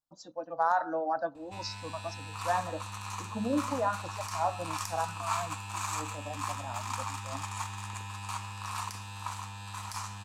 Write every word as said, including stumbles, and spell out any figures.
se puoi trovarlo ad agosto, una cosa del genere, e comunque anche se a caldo non sarà mai più di trenta gradi, capito?